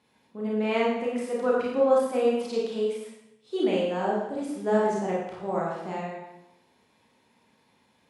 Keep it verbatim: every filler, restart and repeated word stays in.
When a man thinks of what people will say in such a case, he may love, but his love is but a poor affair.